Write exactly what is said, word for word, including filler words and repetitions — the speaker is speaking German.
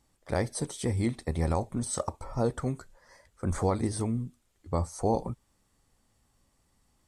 Gleichzeitig erhielt er die Erlaubnis zur Abhaltung von Vorlesungen über Vor- und